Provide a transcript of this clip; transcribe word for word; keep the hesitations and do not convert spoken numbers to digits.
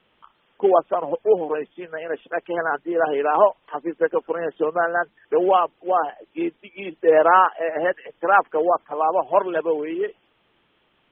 kuwaasaan u horeysiina inay shaqa ka helaan haddii ilaah ilaaho xafiiska ka furan yahay somaliland de waa waa geedigii dheeraa ee ahayd ictiraafka waa tallaabo hor laba weeye